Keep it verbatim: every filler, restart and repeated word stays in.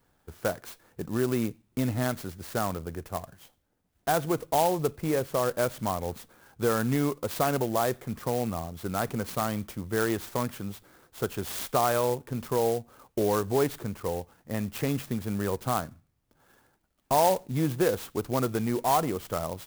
effects. It really enhances the sound of the guitars. As with all of the P S R S models, there are new assignable live control knobs, and I can assign to various functions such as style control or voice control and change things in real time. I'll use this with one of the new audio styles